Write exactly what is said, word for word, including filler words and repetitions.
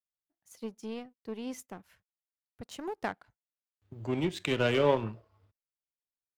среди туристов. Почему так? Гунивский район